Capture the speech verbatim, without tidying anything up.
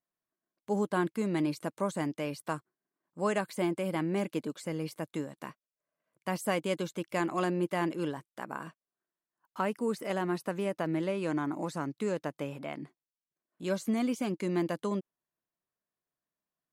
Puhutaan kymmenistä prosenteista, voidakseen tehdä merkityksellistä työtä. Tässä ei tietystikään ole mitään yllättävää. Aikuiselämästä vietämme leijonan osan työtä tehden. Jos nelisenkymmentä tuntia